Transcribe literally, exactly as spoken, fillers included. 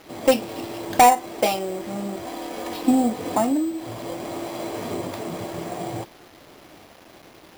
big fat things. Can you find them?